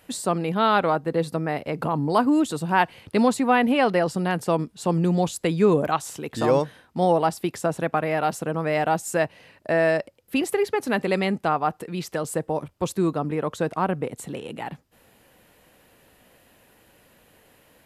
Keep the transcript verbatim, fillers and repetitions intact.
som ni har och att det dessutom är, är gamla hus och så här. Det måste ju vara en hel del sånt här som, som nu måste göras. Liksom. Ja. Målas, fixas, repareras, renoveras. Uh, finns det liksom ett sådant element av att vistelse på, på stugan blir också ett arbetsläger?